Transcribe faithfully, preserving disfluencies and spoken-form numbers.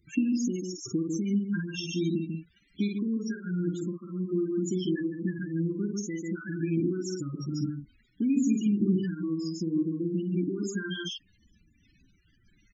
Fils escroqué à Jules, épouse un autre homme sichert nach einem Prozess an den Ursachen. Risiken und Herausforderungen die Ursache.